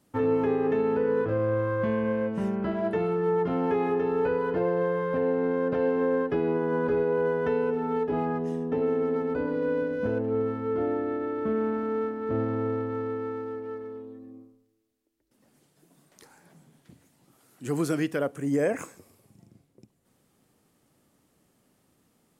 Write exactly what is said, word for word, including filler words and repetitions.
Je vous invite à la prière.